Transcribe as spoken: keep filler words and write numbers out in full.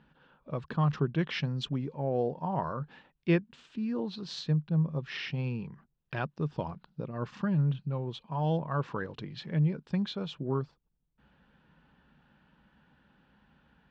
of contradictions we all are, it feels a symptom of shame at the thought that our friend knows all our frailties and yet thinks us worth